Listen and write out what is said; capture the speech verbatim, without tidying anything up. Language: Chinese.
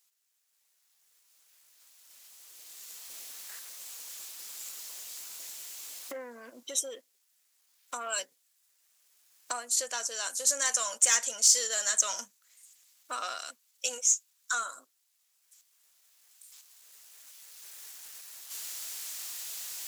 嗯，就是呃呃，知道知道，就是那种家庭式的那种呃饮食，嗯